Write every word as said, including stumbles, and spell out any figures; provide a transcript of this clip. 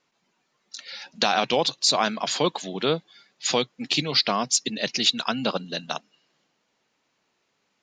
Da er dort zu einem Erfolg wurde, folgten Kinostarts in etlichen anderen Ländern.